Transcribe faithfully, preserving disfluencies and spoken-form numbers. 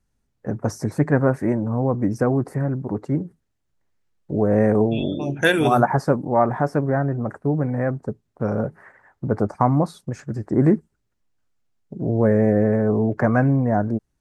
بس الفكرة بقى في إيه؟ إن هو بيزود فيها البروتين و... اه، و... حلو ده. وعلى حسب وعلى حسب يعني المكتوب إن هي بتت... بتتحمص مش بتتقلي و... وكمان يعني